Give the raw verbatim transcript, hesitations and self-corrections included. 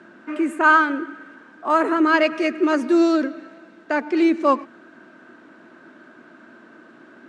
किसान और हमारे खेत मजदूर तकलीफों